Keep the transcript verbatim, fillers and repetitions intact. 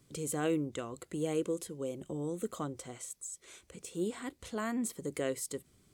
Would his own dog be able to win all the contests? But he had plans for the ghost of